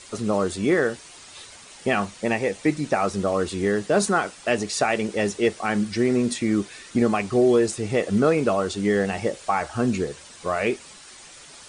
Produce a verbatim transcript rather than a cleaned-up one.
thousand dollars a year, you know, and I hit fifty thousand dollars a year, that's not as exciting as if I'm dreaming to, you know, my goal is to hit a million dollars a year and I hit five hundred, right?